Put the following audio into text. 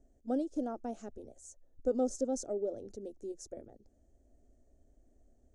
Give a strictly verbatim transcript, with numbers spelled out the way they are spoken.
Money cannot buy happiness, but most of us are willing to make the experiment.